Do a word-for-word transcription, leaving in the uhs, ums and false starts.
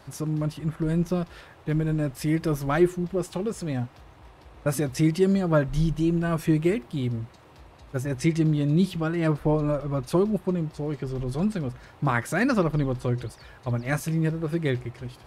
so manche Influencer, der mir dann erzählt, dass Y-Food was Tolles wäre. Das erzählt ihr mir, weil die dem dafür Geld geben. Das erzählt ihr mir nicht, weil er vor einer Überzeugung von dem Zeug ist oder sonst irgendwas. Mag sein, dass er davon überzeugt ist, aber in erster Linie hat er dafür Geld gekriegt.